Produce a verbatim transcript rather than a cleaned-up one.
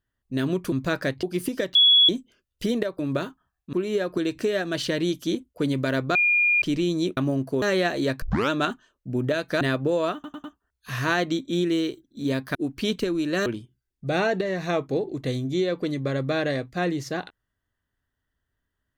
na mtu mpaka T. Ukifika T, pinda kumba kulia kuelekea mashariki kwenye barabara Kirinyi Amonko ya Kahama, Budaka na Boa hadi ile ya upite wilaya. Baada ya hapo utaingia kwenye barabara ya Palisa